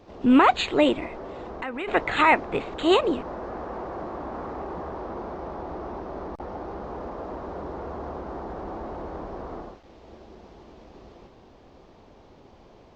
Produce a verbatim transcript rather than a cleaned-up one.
Much later, a river carved this canyon.